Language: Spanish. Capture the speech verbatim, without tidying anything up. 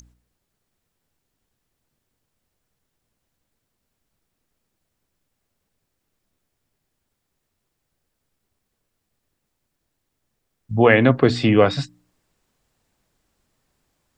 Bueno, pues si vas a